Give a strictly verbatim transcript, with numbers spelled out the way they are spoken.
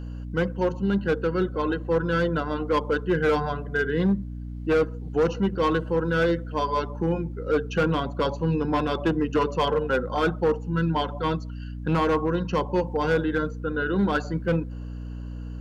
Մենք փորձում ենք հետևել Կալիֆոռնիայի նահանգապետի հրահանգներին եւ ոչ մի Կալիֆոռնիայի քաղաքում չեն անցկացվում նմանատիպ միջոցառումներ, այլ փորձում են մարդկանց հնարավորին չափով պահել իրենց տներում, այսինքն